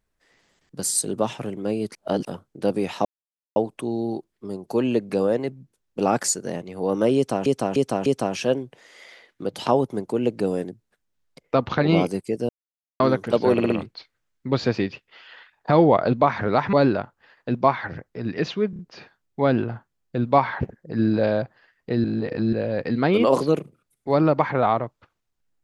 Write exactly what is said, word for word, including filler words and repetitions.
بس البحر الميت لأ، ده بيحوطه من كل الجوانب. بالعكس، ده يعني هو ميت ع- ميت ع- ميت ع- ميت عشان متحوط من كل الجوانب. طب خليني وبعد كده. اقول مم. لك طب قولي لي. اختيارات. بص يا سيدي، هو البحر الأحمر ولا البحر الأسود ولا البحر ال ال ال الميت الأخضر. ولا بحر العرب؟